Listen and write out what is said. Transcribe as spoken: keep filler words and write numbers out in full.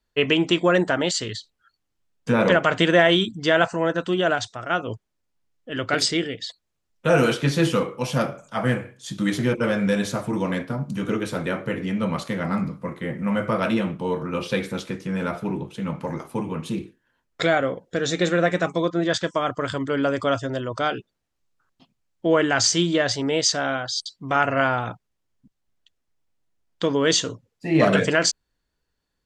eh, veinte y cuarenta meses. Pero a Claro, partir de ahí ya la furgoneta tuya la has pagado. El local eh, sigues. claro, es que es eso. O sea, a ver, si tuviese que revender esa furgoneta, yo creo que saldría perdiendo más que ganando, porque no me pagarían por los extras que tiene la furgo, sino por la furgo en sí. Claro, pero sí que es verdad que tampoco tendrías que pagar, por ejemplo, en la decoración del local o en las sillas y mesas, barra, todo eso. Sí, a Porque al ver. final